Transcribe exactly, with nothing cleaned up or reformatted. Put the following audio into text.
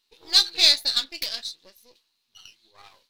Not Pearson. I'm picking Usher. That's it. Wow.